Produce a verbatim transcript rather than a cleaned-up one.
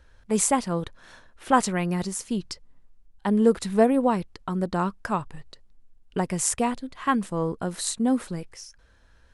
They settled, fluttering at his feet, and looked very white on the dark carpet, like a scattered handful of snowflakes.